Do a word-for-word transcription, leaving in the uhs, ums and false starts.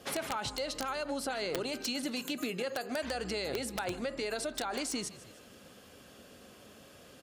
से fastest Hayabusa है और ये चीज विकिपीडिया तक में दर्ज है। इस बाइक में तेरह सौ चालीस सीसी